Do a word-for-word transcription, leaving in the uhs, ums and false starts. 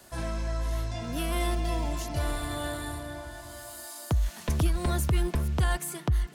не нужна. Откинула спинку в такси,